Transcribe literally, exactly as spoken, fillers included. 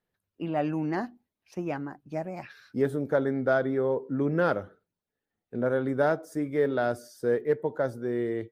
Y la luna se llama Yareach. Y es un calendario lunar. En la realidad sigue las eh, épocas de